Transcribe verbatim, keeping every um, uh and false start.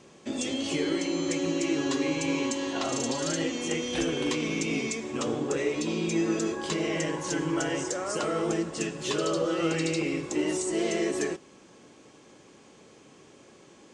Securing, make me weak. I wanna take the lead. No way you can turn my sorrow into joy. This is a